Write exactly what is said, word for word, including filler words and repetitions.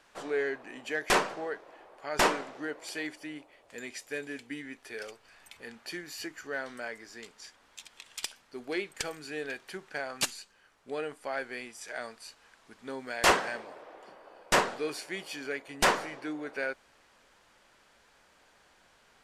flared ejection port, positive grip safety, and extended beaver tail, and two six-round magazines. The weight comes in at two pounds, one and five-eighths ounce, with no mag ammo. Those features I can usually do without